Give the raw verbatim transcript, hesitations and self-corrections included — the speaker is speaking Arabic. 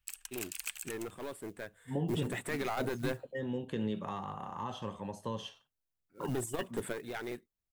لان خلاص انت مش ممكن هتحتاج العدد ده. ممكن يبقى عشرة خمستاشر. بالظبط. فيعني